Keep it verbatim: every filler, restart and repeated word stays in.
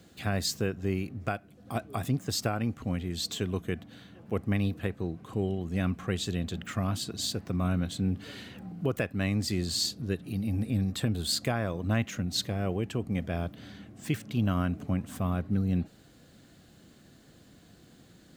case. That the but I, I think the starting point is to look at what many people call the unprecedented crisis at the moment. And what that means is that in, in, in terms of scale, nature and scale, we're talking about fifty-nine point five million